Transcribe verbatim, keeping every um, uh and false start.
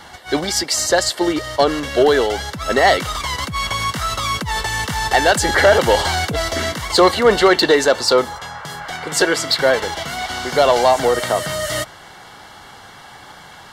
that we successfully unboiled an egg. And that's incredible. So if you enjoyed today's episode, consider subscribing. We've got a lot more to come.